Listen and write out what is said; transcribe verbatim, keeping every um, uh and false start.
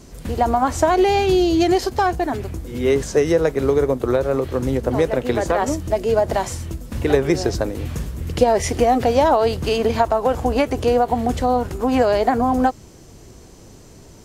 Y la mamá sale y en eso estaba esperando. ¿Y es ella la que logra controlar a los otros niños también, no, tranquilizarlos? La que iba atrás. ¿Qué les dice esa niña? Que a veces se quedan callados y que les apagó el juguete, que iba con mucho ruido. Era una...